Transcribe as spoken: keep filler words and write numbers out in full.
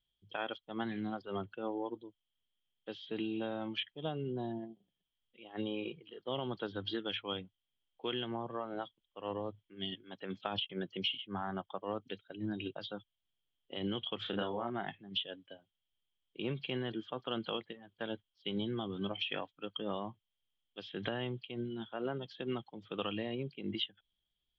انت عارف كمان ان انا زملكاوي برضه. بس المشكلة ان يعني الإدارة متذبذبة شوية. كل مرة ناخد قرارات م- ما تنفعش، ما تمشيش معانا، قرارات بتخلينا للأسف ندخل في دوامة احنا مش قدها. يمكن الفترة انت قلت ان ثلاث سنين ما بنروحش افريقيا، اه. بس ده يمكن خلانا كسبنا الكونفدرالية، يمكن دي شفافية